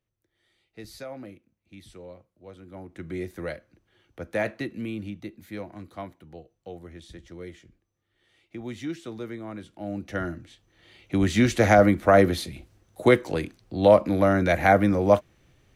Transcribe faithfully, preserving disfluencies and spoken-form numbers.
His cellmate, he saw, wasn't going to be a threat, but that didn't mean he didn't feel uncomfortable over his situation. He was used to living on his own terms. He was used to having privacy. Quickly, Lawton learned that having the luck